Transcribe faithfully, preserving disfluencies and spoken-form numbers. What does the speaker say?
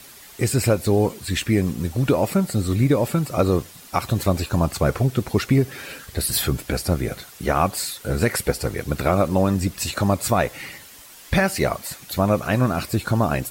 ist es halt so, sie spielen eine gute Offense, eine solide Offense, also achtundzwanzig Komma zwei Punkte pro Spiel, das ist fünf bester Wert. Yards, äh, sechs bester Wert mit dreihundertneunundsiebzig Komma zwei. Pass Yards, zweihunderteinundachtzig Komma eins.